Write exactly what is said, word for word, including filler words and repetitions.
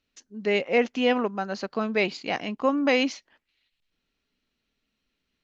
de R T M lo mandas a Coinbase. Ya, en Coinbase